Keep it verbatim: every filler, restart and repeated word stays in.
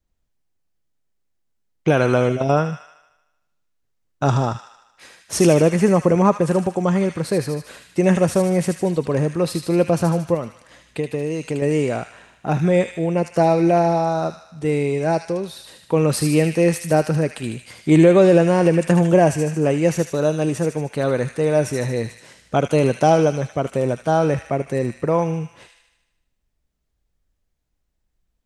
Claro, la verdad. Ajá. Sí, la verdad que si nos ponemos a pensar un poco más en el proceso, tienes razón en ese punto. Por ejemplo, si tú le pasas un prompt que te di- que le diga, hazme una tabla de datos con los siguientes datos de aquí, y luego de la nada le metes un gracias, la I A se podrá analizar como que, a ver, este gracias es parte de la tabla, no es parte de la tabla, es parte del prompt.